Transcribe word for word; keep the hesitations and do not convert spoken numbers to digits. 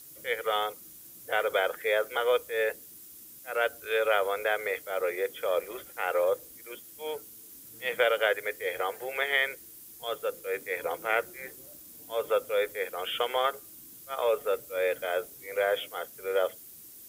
تهران در برخی از مقاطع تردد روان در محورهای چالوس، هرات، پیروزکوه، محور قدیم تهران بومهن، آزادراه تهران پردیس، آزادراه تهران شمال و آزادراه قزوین رشت مسیر رفت